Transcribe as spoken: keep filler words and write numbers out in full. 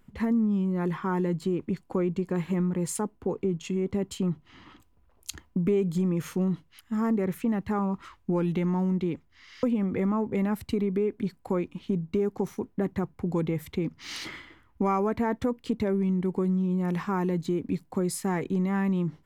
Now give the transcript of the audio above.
tan nyinal hala je bikkoi diga hemre sappo e jetati be gimi fu ha nder finata wolde maunde. Himbe maube naftiri be bikkoi hidde ko fudda tappugo defte. Wawata tokkita windugo nyinal hala je bikkoi sa'inani.